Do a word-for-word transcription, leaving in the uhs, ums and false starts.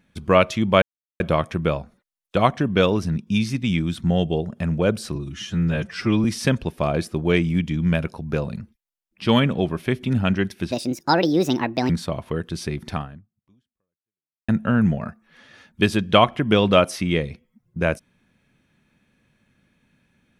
is brought to you by Doctor Bill. Doctor Bill is an easy-to-use mobile and web solution that truly simplifies the way you do medical billing. Join over fifteen hundred physicians already using our billing software to save time and earn more. Visit d r bill dot c a. That's